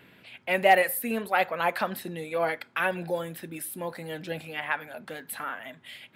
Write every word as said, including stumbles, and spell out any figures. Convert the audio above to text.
and that it seems like when I come to New York, I'm going to be smoking and drinking and having a good time.